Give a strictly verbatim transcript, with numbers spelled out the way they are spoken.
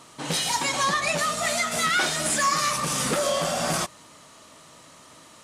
Everybody open your mouth and say,